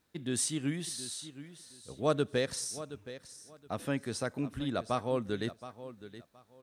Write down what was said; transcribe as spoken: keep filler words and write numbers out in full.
de Cyrus, roi de Perse, afin que s'accomplisse la parole de l'Éternel